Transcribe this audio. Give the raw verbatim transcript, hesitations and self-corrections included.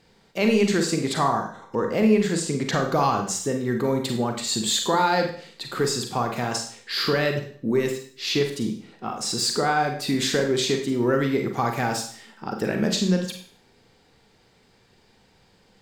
any interest in guitar or any interest in guitar gods, then you're going to want to subscribe to Chris's podcast, Shred with Shifty. Uh, subscribe to Shred with Shifty wherever you get your podcasts. Uh, did I mention that it's